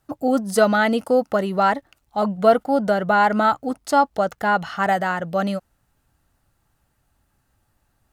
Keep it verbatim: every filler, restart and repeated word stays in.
उज जमानीको परिवार अकबरको दरबारमा उच्च पदका भारादार बन्यो।